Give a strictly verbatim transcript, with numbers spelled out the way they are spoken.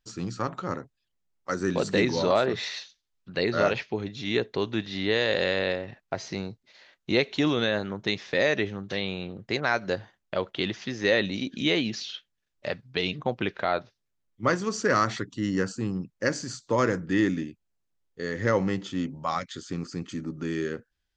assim, sabe, cara? Mas Pô, eles que dez gostam. horas, dez É, horas por dia, todo dia é assim. E é aquilo, né? Não tem férias, não tem, não tem nada. É o que ele fizer ali e é isso. É bem complicado. mas você acha que, assim, essa história dele é, realmente bate, assim, no sentido de